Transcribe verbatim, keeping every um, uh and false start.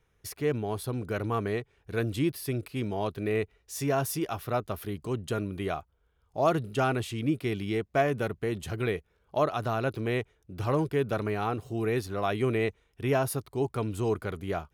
اس کے موسم گرما میں رنجیت سنگھ کی موت نے سیاسی افراتفری کو جنم دیا اور جانشینی کے لیے پے در پے جھگڑے اور عدالت میں دھڑوں کے درمیان خونریز لڑائیوں نے ریاست کو کمزور کر دیا۔